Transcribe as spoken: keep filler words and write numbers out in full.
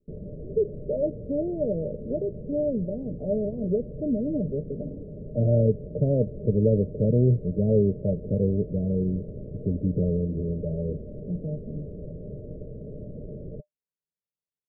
It's so cool. What a cool event all around. What's the name of this event? Uh, it's called For the Love of Kettle. The gallery is called Kettle Gallery. You can keep going here in Dallas. That's awesome.